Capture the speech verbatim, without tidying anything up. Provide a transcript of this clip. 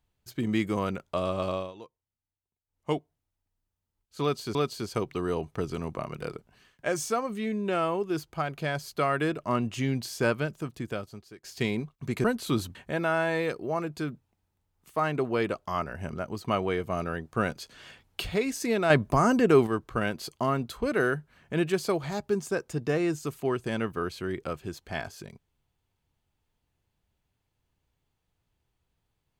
It's be me going, uh, look, hope. So let's just let's just hope the real President Obama does it. As some of you know, this podcast started on June seventh of two thousand sixteen because Prince was, and I wanted to find a way to honor him. That was my way of honoring Prince. Casey and I bonded over Prince on Twitter, and it just so happens that today is the fourth anniversary of his passing.